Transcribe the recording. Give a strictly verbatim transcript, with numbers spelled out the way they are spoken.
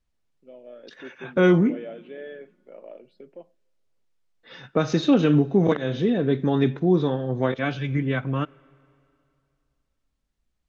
Genre, euh, est-ce que tu aimes Euh, beaucoup oui, voyager, faire, euh, je sais pas. bah, c'est sûr, j'aime beaucoup voyager. Avec mon épouse, on voyage régulièrement.